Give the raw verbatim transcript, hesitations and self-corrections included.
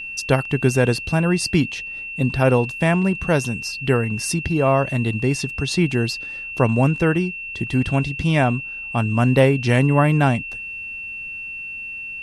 It's Doctor Gozzetta's plenary speech entitled Family Presence During C P R and Invasive Procedures from one thirty to two twenty p.m. on Monday, January ninth.